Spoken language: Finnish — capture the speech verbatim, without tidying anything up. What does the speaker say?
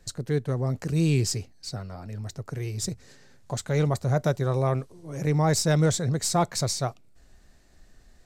Koska tyytyä vain kriisi-sanaan, ilmastokriisi, koska ilmastohätätilalla on eri maissa ja myös esimerkiksi Saksassa